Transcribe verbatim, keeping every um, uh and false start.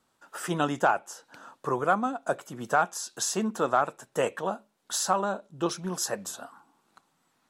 Finalitat: programa activitats Centre d'Art Tecla, sala dos mil setze.